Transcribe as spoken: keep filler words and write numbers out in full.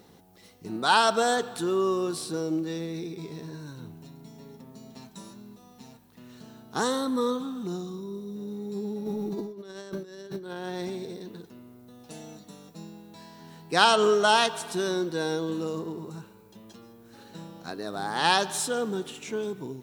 in my battle someday. I'm alone at midnight, got the lights turned down low. I never had so much trouble